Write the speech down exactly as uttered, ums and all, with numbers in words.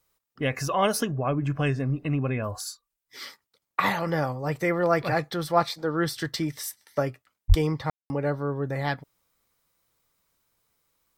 Yeah, because honestly, why would you play as any, anybody else? I don't know. Like, they were like, I was watching the Rooster Teeth's, like, Game Time, whatever, where they had